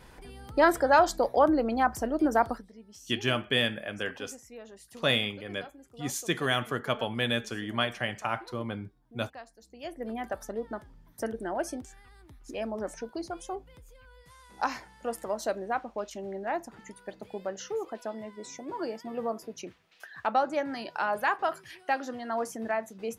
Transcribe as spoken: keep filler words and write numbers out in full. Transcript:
И он сказал, что он для меня абсолютно запах древесины. You jump in and they're just playing, and it, you stick around for a couple minutes, or you might try and talk to them, and nothing. Мне кажется, что есть для меня это абсолютно, абсолютная осень. Я ему уже в шутку и все. А, просто волшебный запах, очень мне нравится. Хочу теперь такую большую, хотя у меня здесь еще много есть, но в любом случае. Обалденный а, запах. Также мне на осень нравится двести